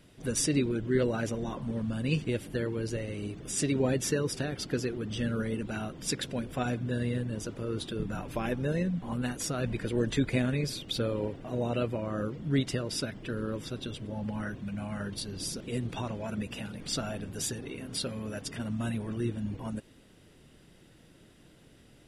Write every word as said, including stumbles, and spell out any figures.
The city would realize a lot more money if there was a citywide sales tax, because it would generate about six point five million dollars as opposed to about five million dollars on that side, because we're in two counties. So a lot of our retail sector, such as Walmart, Menards, is in Potawatomi County side of the city. And so that's kind of money we're leaving on the